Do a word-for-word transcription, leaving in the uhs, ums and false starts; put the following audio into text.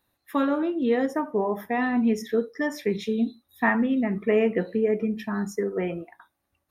Following years of warfare and his ruthless regime, famine and plague appeared in Transylvania.